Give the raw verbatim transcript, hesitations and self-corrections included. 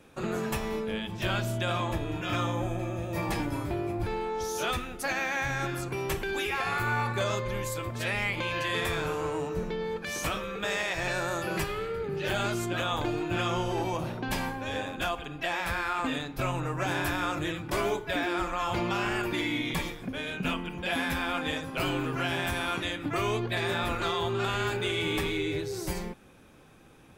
Just don't know. Sometimes we all go through some changing. Some men just don't know. Been up and down and thrown around and broke down on my knees. Been up and down and thrown around and broke down on my knees.